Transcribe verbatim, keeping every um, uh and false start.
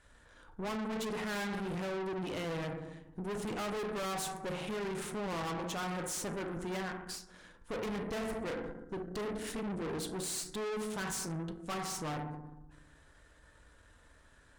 One rigid hand he held in the air, and with the other grasped the hairy forearm which I had severed with the axe, for in a death grip the dead fingers were still fastened vice-like.